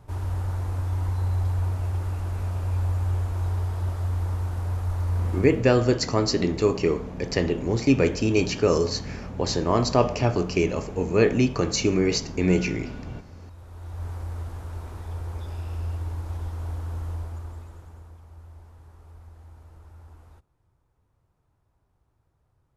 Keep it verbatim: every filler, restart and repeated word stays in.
Red Velvet's concert in Tokyo, attended mostly by teenage girls, was a non-stop cavalcade of overtly consumerist imagery.